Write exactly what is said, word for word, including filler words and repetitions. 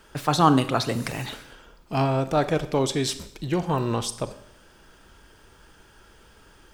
Leffas on Niklas Lindgren? Tämä kertoo siis Johannasta,